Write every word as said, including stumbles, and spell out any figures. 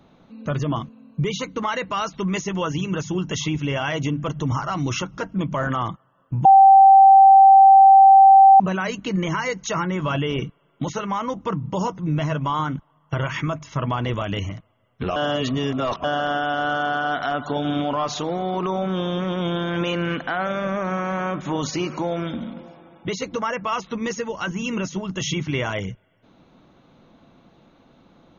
तर्जमा, बेशक तुम्हारे पास तुम में से वो अजीम रसूल तशरीफ ले आए जिन पर तुम्हारा मुशक्कत में पड़ना भलाई के निहायत चाहने वाले, मुसलमानों पर बहुत मेहरबान, रहमत फरमाने वाले हैं। बेशक तुम्हारे पास तुम में से वो अजीम रसूल तशरीफ ले आए